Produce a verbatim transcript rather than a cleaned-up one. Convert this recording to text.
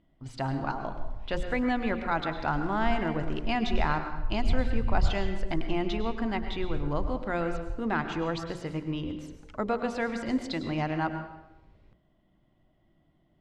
was done well. Just bring them your project online or with the Angie app, answer a few questions, and Angie will connect you with local pros who match your specific needs. Or book a service instantly at an up